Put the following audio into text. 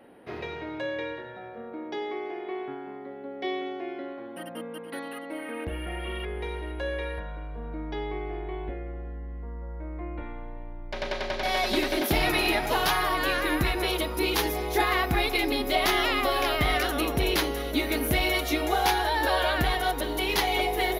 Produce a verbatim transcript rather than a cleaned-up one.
You can tear me apart, you can rip me to pieces, try breaking me down, but I'll never be beaten. You can say that you won, but I'll never believe it.